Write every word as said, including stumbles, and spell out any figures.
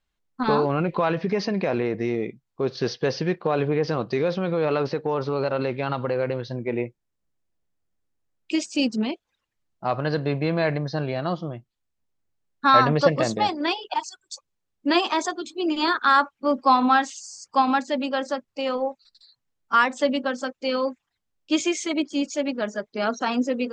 तो हाँ। उन्होंने क्वालिफिकेशन क्या ली थी? कुछ स्पेसिफिक क्वालिफिकेशन होती है क्या उसमें? कोई अलग से कोर्स वगैरह लेके आना पड़ेगा एडमिशन के लिए? किस चीज में? आपने जब बीबीए में एडमिशन लिया ना उसमें, हाँ तो एडमिशन टाइम पे। उसमें नहीं ऐसा कुछ, नहीं ऐसा कुछ भी नहीं है। आप कॉमर्स कॉमर्स से भी कर सकते हो, आर्ट से भी कर सकते हो, किसी से भी चीज से भी कर सकते हो, आप साइंस से भी